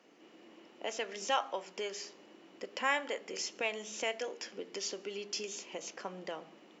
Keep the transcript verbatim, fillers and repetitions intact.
As a result of this, the time that they spend saddled with disabilities has come down.